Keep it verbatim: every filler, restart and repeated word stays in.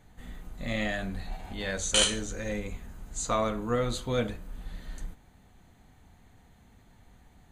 And yes, that is a solid rosewood